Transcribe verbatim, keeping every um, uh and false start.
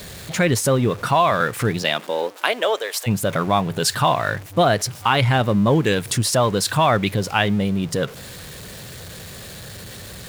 Try to sell you a car, for example, I know there's things that are wrong with this car, but I have a motive to sell this car because I may need to